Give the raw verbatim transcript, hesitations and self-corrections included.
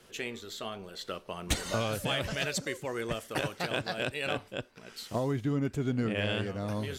change the song list up on me about uh, five minutes before we left the hotel. But, you know, that's always doing it to the new yeah. guy, you know.